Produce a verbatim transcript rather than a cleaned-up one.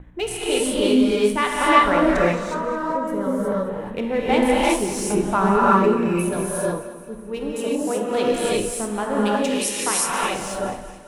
Miss Katie sat on a branch in her best suit of fine ivory silk, with wings of point lace from Mother Nature's fine sweat.